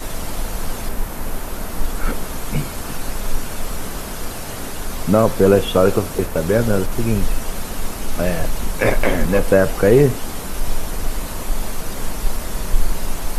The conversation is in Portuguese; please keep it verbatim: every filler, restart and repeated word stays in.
Não, pela história que eu fiquei sabendo era o seguinte, é, nessa época aí